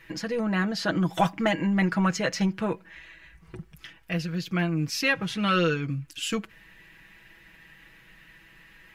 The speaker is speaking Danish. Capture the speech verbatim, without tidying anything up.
så er det jo nærmest sådan rockmanden, man kommer til at tænke på. Altså hvis man ser på sådan noget øh, sub